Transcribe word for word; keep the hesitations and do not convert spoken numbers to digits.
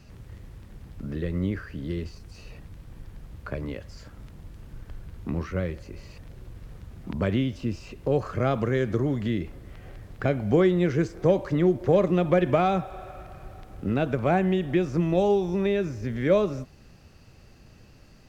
Для них есть конец. Мужайтесь, боритесь, о храбрые други! Как бой не жесток, не упорна борьба, над вами безмолвные звезды.